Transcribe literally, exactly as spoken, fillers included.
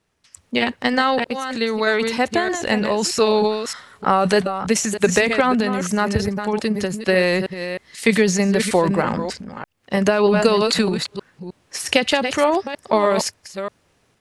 Yeah, and now it's clear where it happens, and also uh, that this is the background and is not as important as the figures in the foreground. And I will go to SketchUp Pro or